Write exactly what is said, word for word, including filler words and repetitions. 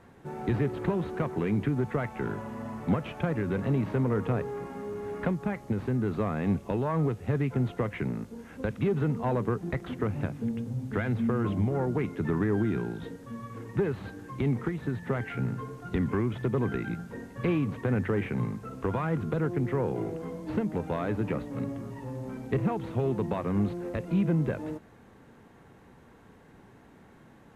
is its close coupling to the tractor, much tighter than any similar type. Compactness in design, along with heavy construction, that gives an Oliver extra heft, transfers more weight to the rear wheels. This increases traction, improves stability, aids penetration, provides better control, simplifies adjustment. It helps hold the bottoms at even depth